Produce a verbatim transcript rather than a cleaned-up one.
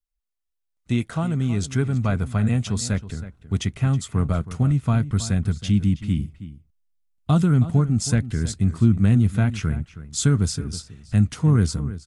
The economy is driven by the financial sector, which accounts for about twenty-five percent of G D P. Other important sectors include manufacturing, services, and tourism,